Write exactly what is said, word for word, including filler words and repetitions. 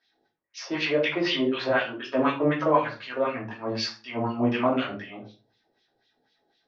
Sí, fíjate que sí, o sea, el tema con mi trabajo es que realmente no es, digamos, muy demandante,